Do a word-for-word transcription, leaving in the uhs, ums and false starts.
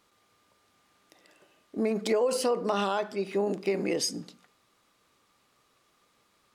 Mein Glas hat man hakelig umgehen müssen.